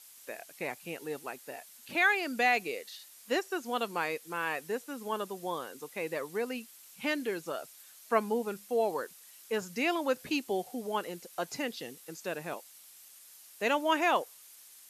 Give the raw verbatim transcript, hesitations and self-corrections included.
that. Okay, I can't live like that. Carrying baggage. This is one of my, my, this is one of the ones, okay, that really hinders us from moving forward, is dealing with people who want in- attention instead of help. They don't want help.